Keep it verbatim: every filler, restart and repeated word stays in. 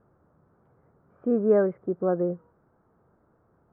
все дьявольские плоды.